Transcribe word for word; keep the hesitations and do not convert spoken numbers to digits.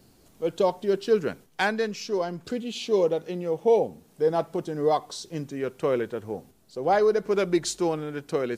Well, talk to your children and ensure, I'm pretty sure that in your home, they're not putting rocks into your toilet at home. So why would they put a big stone in the toilet